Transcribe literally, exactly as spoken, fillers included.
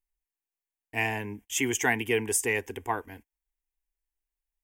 And she was trying to get him to stay at the department.